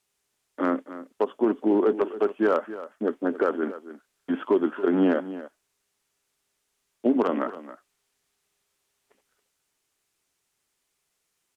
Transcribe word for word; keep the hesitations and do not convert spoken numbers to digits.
поскольку эта статья «Смертная казнь» из кодекса не убрана,